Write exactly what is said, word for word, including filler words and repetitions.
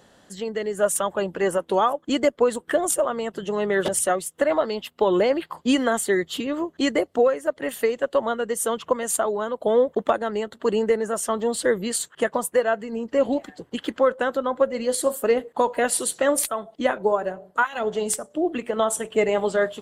de indenização com a empresa atual e depois o cancelamento de um emergencial extremamente polêmico e inassertivo e depois a prefeita tomando a decisão de começar o ano com o pagamento por indenização de um serviço que é considerado ininterrupto e que, portanto, não poderia sofrer qualquer suspensão. E agora, para a audiência pública, nós requeremos artigo